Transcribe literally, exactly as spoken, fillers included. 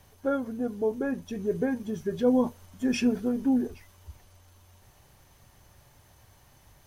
W pewnym momencie nie będziesz wiedziała, gdzie się znajdujesz.